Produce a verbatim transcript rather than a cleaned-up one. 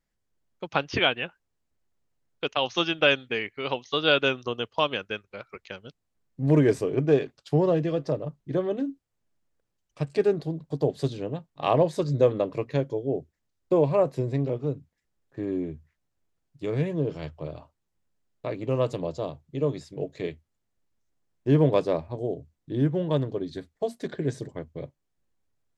그거 반칙 아니야? 그거 다 없어진다 했는데 그거 없어져야 되는 돈에 포함이 안 되는 거야? 그렇게 하면? 모르겠어. 근데 좋은 아이디어 같지 않아? 이러면은 갖게 된 돈 그것도 없어지잖아. 안 없어진다면 난 그렇게 할 거고. 또 하나 든 생각은 그 여행을 갈 거야. 딱 일어나자마자 일억 있으면 오케이 일본 가자 하고 일본 가는 걸 이제 퍼스트 클래스로 갈 거야.